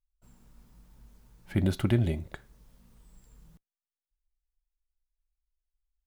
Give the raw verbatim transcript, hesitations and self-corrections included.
findest du den Link.